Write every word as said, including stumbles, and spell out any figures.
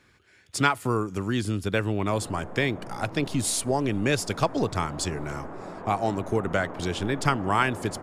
It's not for the reasons that everyone else might think. I think he's swung and missed a couple of times here now uh, on the quarterback position. Anytime Ryan Fitzpatrick